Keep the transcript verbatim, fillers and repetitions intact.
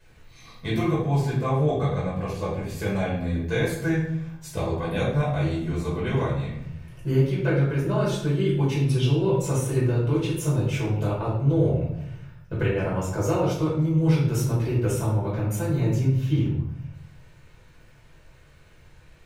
И только после того, как она прошла профессиональные тесты, стало понятно о ее заболевании. И Ким также призналась, что ей очень тяжело сосредоточиться на чем-то одном. Например, она сказала, что не может досмотреть до самого конца ни один фильм.